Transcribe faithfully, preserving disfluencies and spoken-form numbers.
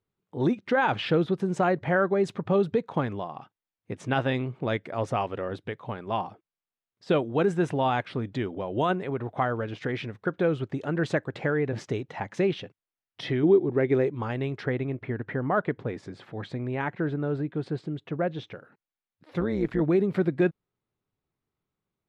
Leaked draft shows what's inside Paraguay's proposed Bitcoin law. It's nothing like El Salvador's Bitcoin law. So what does this law actually do? Well, one, it would require registration of cryptos with the Undersecretariat of State Taxation. Two, it would regulate mining, trading, and peer-to-peer marketplaces, forcing the actors in those ecosystems to register. Three, if you're waiting for the good